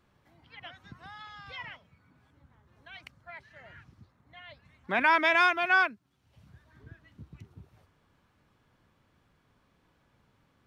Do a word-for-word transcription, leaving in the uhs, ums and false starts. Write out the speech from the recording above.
Man on, man on, man on.